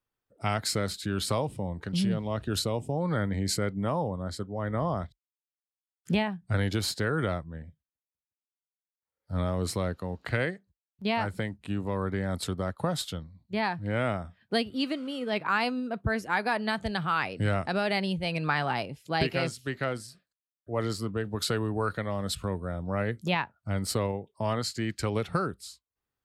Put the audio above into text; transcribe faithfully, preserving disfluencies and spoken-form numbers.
access to your cell phone. Can mm-hmm. she unlock your cell phone? And he said no. And I said, why not? Yeah. And he just stared at me. And I was like, okay. Yeah. I think you've already answered that question. Yeah. Yeah. Like even me, like I'm a person, I've got nothing to hide yeah. about anything in my life. Like because, if, because what does the big book say? We work an honest program, right? Yeah. And so honesty till it hurts.